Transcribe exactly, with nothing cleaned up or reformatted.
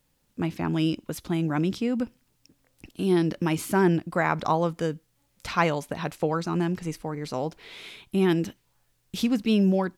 my family was playing Rummikub, and my son grabbed all of the tiles that had fours on them because he's four years old. And he was being more